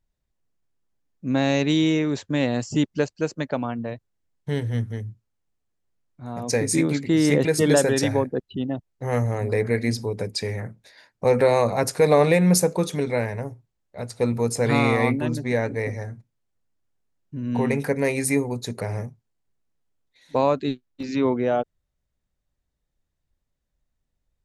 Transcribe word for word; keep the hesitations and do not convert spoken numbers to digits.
मेरी उसमें है, सी प्लस प्लस में कमांड है। हम्म हम्म हम्म। हाँ, अच्छा है, सी क्योंकि उसकी C plus H T L plus अच्छा लाइब्रेरी है। बहुत अच्छी है ना। हाँ हाँ, लाइब्रेरीज बहुत अच्छे हैं। और अ, आजकल ऑनलाइन में सब कुछ मिल रहा है ना। आजकल बहुत सारे हाँ, एआई ऑनलाइन टूल्स में भी सब आ गए कुछ है। हैं। हम्म। कोडिंग करना इजी हो चुका है। बहुत इजी हो गया।